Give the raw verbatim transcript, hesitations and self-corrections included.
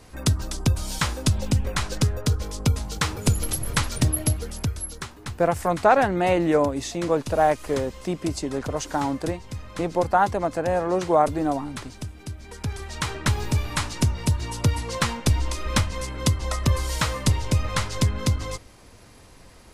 Per affrontare al meglio i single track tipici del cross country è importante mantenere lo sguardo in avanti.